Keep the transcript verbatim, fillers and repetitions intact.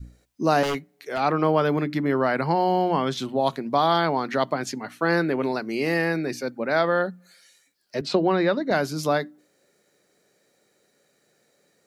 Like, I don't know why they wouldn't give me a ride home. I was just walking by. I want to drop by and see my friend. They wouldn't let me in. They said whatever. And so one of the other guys is like,